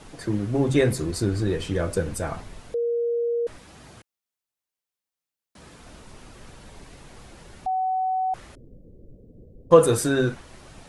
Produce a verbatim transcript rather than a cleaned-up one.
土木建筑是不是也需要证照？或者是